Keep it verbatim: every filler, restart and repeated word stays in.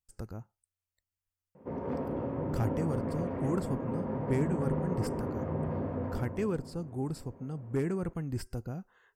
असतं का? खाटेवरचं गोड स्वप्न बेडवर पण दिसतं का? खाटेवरचं गोड स्वप्न बेडवर पण दिसतं का?